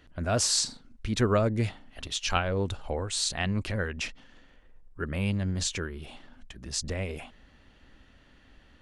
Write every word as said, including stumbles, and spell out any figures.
And thus Peter Rugg and his child, horse, and carriage remain a mystery to this day.